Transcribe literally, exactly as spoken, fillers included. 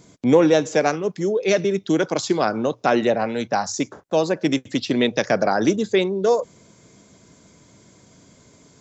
non li alzeranno più e addirittura il prossimo anno taglieranno i tassi, cosa che difficilmente accadrà. Li difendo